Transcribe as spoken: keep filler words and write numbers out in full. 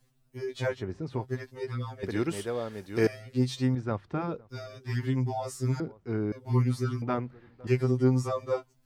e, çerçevesinde sohbet etmeye devam ediyoruz. Etmeye devam ediyoruz. E, geçtiğimiz hafta e, devrim boğasını e, boynuzlarından yakaladığımız anda